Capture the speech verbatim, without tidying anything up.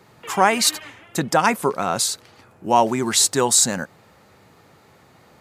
Christ to die for us while we were still sinners.